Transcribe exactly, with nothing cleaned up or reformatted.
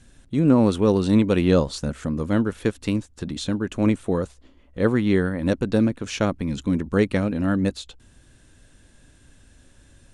You know as well as anybody else that from November fifteenth to December twenty-fourth, every year an epidemic of shopping is going to break out in our midst.